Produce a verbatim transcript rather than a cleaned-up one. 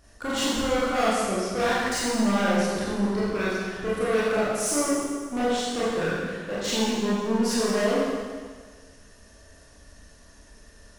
Cut through across those black two miles between the dippers before it got so much thicker that she would lose her way?